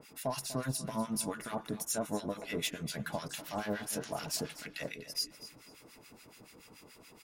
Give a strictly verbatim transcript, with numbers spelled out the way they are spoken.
Phosphorus bombs were dropped at several locations and caused fires that lasted for days.